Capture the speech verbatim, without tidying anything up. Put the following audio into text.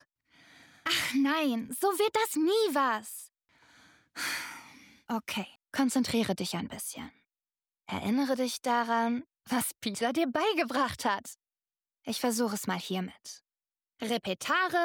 Ach nein, so wird das nie was. Okay, konzentriere dich ein bisschen. Erinnere dich daran, was Peter dir beigebracht hat. Ich versuche es mal hiermit. Repetare